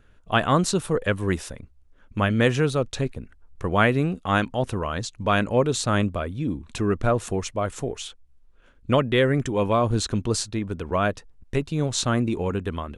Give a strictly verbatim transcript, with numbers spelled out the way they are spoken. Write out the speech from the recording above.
I answer for everything. My measures are taken, providing I am authorized by an order signed by you to repel force by force. Not daring to avow his complicity with the riot, Pétion signed the order demanded.